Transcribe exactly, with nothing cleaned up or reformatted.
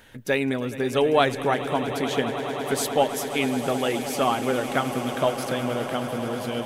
Dean Millers, there's always great competition for spots in the league side, whether it comes from the Colts team, whether it comes from the reserve